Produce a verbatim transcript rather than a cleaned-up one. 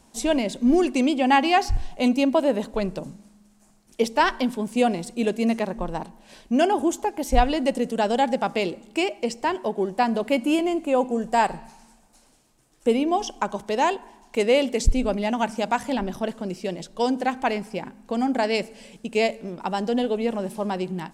inversiones multimillonarias en tiempo de descuento. Está en funciones y lo tiene que recordar. No nos gusta que se hable de trituradoras de papel. ¿Qué están ocultando? ¿Qué tienen que ocultar? Pedimos a Cospedal que dé el testigo a Emiliano García Paje en las mejores condiciones, con transparencia, con honradez y que abandone el Gobierno de forma digna.